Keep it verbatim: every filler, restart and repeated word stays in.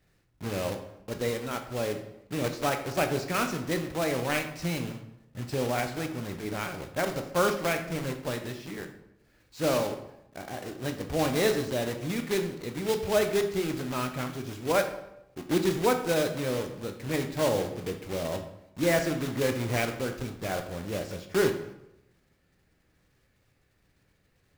you know, but they have not played. You know, it's like it's like Wisconsin didn't play a ranked team until last week when they beat Iowa. That was the first ranked team they played this year. So I think the point is, is that if you can, if you will play good teams in non-conference, which is what, which is what the you know the committee told the Big twelve. Yes, it would be good if you had a thirteenth data point. Yes, that's true.